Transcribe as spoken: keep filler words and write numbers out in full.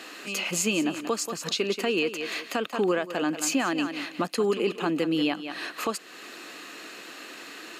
ħżiena f'bosta faċilitajiet tal-kura tal-anzjani matul il-pandemija. Fost